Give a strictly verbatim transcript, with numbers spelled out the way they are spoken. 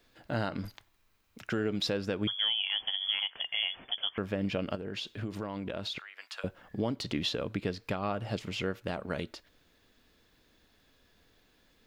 Um, Grudem says that we revenge on others who've wronged us, or even to want to do so, because God has reserved that right.